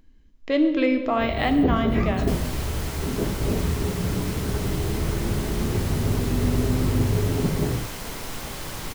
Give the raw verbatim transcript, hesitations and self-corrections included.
Bin blue by N nine again.